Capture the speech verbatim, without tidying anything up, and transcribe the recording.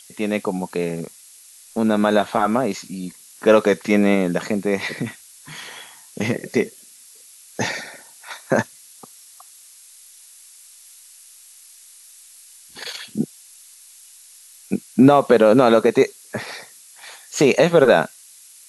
tiene como que una mala fama y, y creo que tiene la gente... eh, ti- no, pero no, lo que te... Sí, es verdad.